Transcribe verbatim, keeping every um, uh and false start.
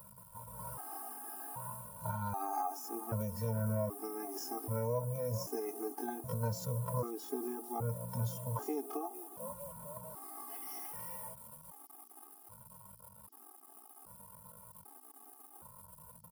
Así que le quieren orden de que se redoble, se decreta la operación provisoria por este sujeto.